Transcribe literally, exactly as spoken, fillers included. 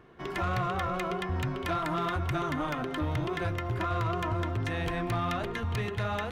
कहाँ कहाँ तो रखा जहमाद पिता